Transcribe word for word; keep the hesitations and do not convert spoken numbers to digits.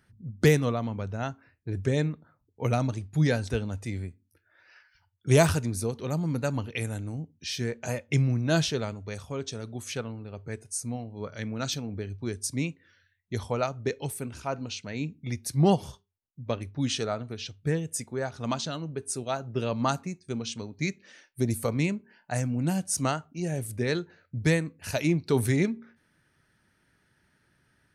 בין עולם המדע לבין עולם הריפוי האלטרנטיבי. ויחד עם זאת, עולם המדע מראה לנו שהאמונה שלנו ביכולת של הגוף שלנו לרפא את עצמו, והאמונה שלנו בריפוי עצמי, יכולה באופן חד משמעי לתמוך בריפוי שלנו ולשפר את סיכויי ההחלמה שלנו בצורה דרמטית ומשמעותית, ולפעמים האמונה עצמה היא ההבדל בין חיים טובים